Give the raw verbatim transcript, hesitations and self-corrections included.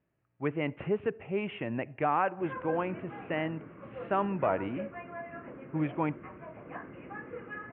with anticipation that God was going to send somebody who was going